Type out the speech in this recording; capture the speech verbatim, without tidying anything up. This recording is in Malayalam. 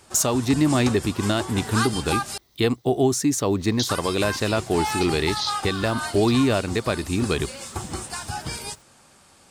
സൗജന്യമായി ലഭിക്കുന്ന നിഘണ്ടു മുതൽ എം ഒ ഒ സി സൗജന്യ സർവകലാശാല കോഴ്സുകൾ വരെ എല്ലാം ഒ ഇ ആറിൻ്റെ പരിധിയിൽ വരും.